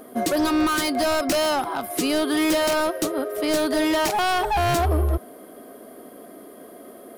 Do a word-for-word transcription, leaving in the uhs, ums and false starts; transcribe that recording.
Ring on my doorbell, I feel the love, I feel the love.